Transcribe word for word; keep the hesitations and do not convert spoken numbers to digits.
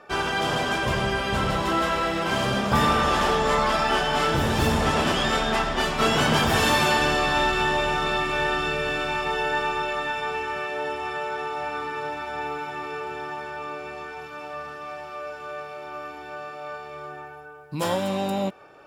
梦